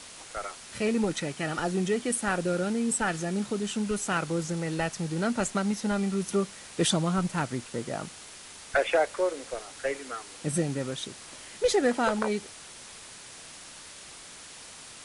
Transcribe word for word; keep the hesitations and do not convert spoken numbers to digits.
خیلی متشکرم. از اونجایی که سرداران این سرزمین خودشون رو سرباز ملت میدونن، پس من میتونم این روز رو به شما هم تبریک بگم. تشکر میکنم، خیلی ممنون. زنده باشید. میشه بفرمایید